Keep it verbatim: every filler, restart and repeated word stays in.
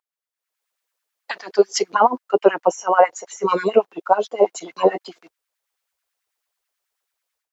Это тот сигнал, который посылается всему миру при каждой очередной ратификации.